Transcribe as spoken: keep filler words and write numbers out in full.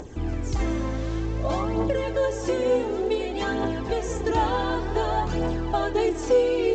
Он пригласил меня без страха подойти.